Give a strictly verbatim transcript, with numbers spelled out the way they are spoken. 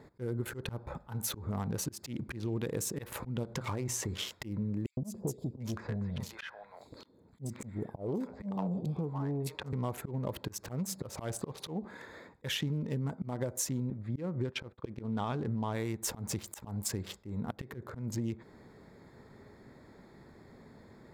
äh, geführt habe, anzuhören. Das ist die Episode S F hundertdreißig. Den Link setze ich in die Shownotes. Auch mein Thema Führen auf Distanz, das heißt auch so, erschienen im Magazin Wir, Wirtschaft Regional im Mai zwanzig zwanzig. Den Artikel können Sie